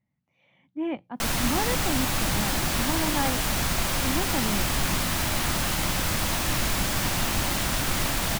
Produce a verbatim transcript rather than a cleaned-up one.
で、あと止まると言っても止まらない。で、なんかね